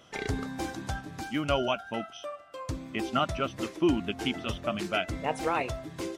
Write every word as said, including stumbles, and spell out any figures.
You know what, folks? It's not just the food that keeps us coming back. That's right.